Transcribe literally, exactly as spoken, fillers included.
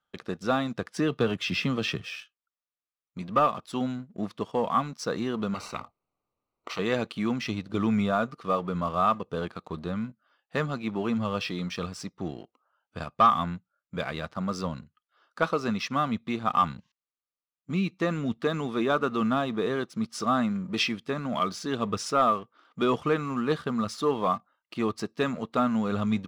פרק ט"ז, תקציר פרק שישים ושש. מדבר עצום ובתוכו עם צעיר במסע. קשיי הקיום שהתגלו מיד כבר במראה בפרק הקודם הם הגיבורים הראשיים של הסיפור, והפעם בעיית המזון. ככה זה נשמע מפי העם. מי ייתן מותנו ויד אדוני בארץ מצרים, בשבתנו על סיר הבשר, באוכלנו לחם לשובע, כי הוצאתם אותנו אל המדבר.